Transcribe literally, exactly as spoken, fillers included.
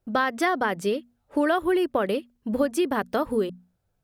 ବାଜା ବାଜେ, ହୁଳହୁଳି ପଡ଼େ, ଭୋଜିଭାତ ହୁଏ ।